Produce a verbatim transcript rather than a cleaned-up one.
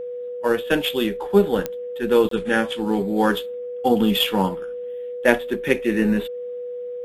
are essentially equivalent to those of natural rewards, only stronger. That's depicted in this